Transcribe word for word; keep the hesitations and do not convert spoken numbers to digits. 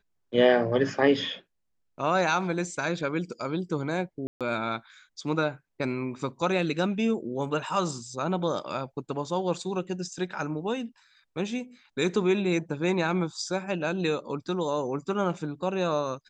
يا هو لسه عايش؟ اه يا عم لسه عايش، قابلته قابلته هناك و اسمه ده كان في القرية اللي جنبي، وبالحظ انا ب... كنت بصور صورة كده ستريك على الموبايل. ماشي. لقيته بيقول لي انت فين يا عم؟ في الساحل. قال لي، قلت له اه، قلت له انا في القرية